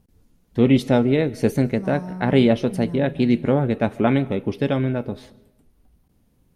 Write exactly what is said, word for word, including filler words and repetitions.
Turista horiek zezenketak, harri jasotzaileak, idi probak eta flamenkoa ikustera omen datoz.